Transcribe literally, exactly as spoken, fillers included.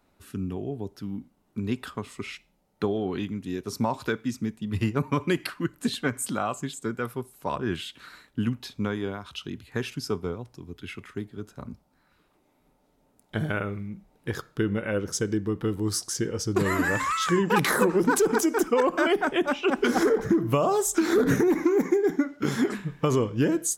vernommen, was du nicht kannst verstehen irgendwie. Das macht etwas mit deinem Hirn, was nicht gut ist, wenn du es lesest. Es ist einfach falsch. Laut neuer Rechtschreibung. Hast du so Wörter, die dich schon triggert haben? Ähm, ich bin mir ehrlich gesagt nicht mehr bewusst gewesen, also neue Rechtschreibung kommt oder da ist. Was? Also, jetzt?